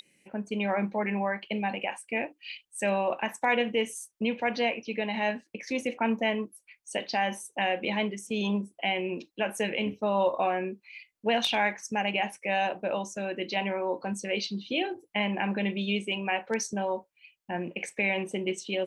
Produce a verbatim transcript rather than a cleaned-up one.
continue our important work in Madagascar. So as part of this new project, you're going to have exclusive content such as uh, behind the scenes and lots of info on whale sharks, Madagascar, but also the general conservation field. And I'm going to be using my personal um, experience in this field